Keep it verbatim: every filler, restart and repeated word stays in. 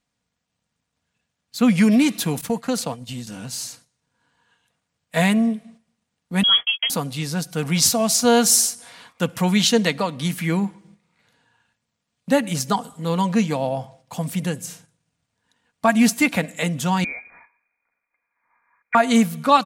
So you need to focus on Jesus. And when you focus on Jesus, the resources, the provision that God gives you, that is not no longer your confidence. But you still can enjoy it. But if God